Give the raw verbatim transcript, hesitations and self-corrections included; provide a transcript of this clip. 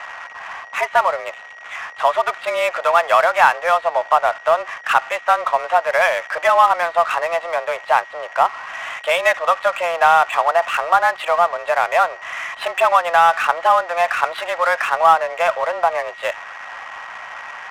팔삼오육님. 저소득층이 그동안 여력이 안 되어서 못 받았던 값비싼 검사들을 급여화하면서 가능해진 면도 있지 않습니까? 개인의 도덕적 해이나 병원의 방만한 치료가 문제라면 심평원이나 감사원 등의 감시기구를 강화하는 게 옳은 방향이지